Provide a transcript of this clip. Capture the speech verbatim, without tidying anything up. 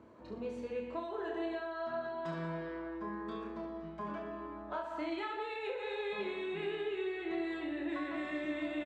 Tu misericordia hacia mí.